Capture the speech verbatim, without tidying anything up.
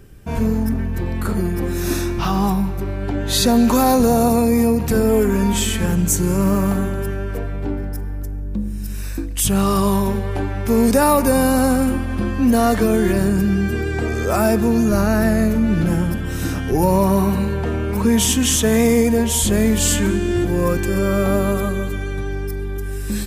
好像快乐有的人选择，找不到的那个人来不来呢？我会是谁的，谁是我的？